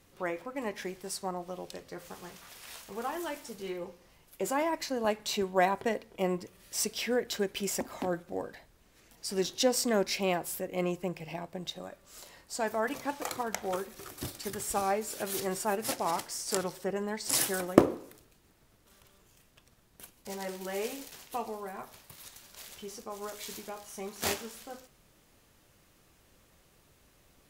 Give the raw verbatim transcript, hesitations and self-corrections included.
break, we're going to treat this one a little bit differently. And what I like to do is I actually like to wrap it and secure it to a piece of cardboard. So there's just no chance that anything could happen to it. So I've already cut the cardboard to the size of the inside of the box so it'll fit in there securely. And I lay bubble wrap. A piece of bubble wrap should be about the same size as the